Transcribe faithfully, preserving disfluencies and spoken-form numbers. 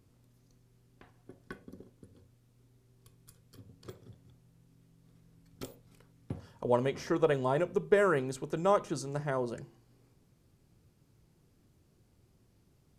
I want to make sure that I line up the bearings with the notches in the housing.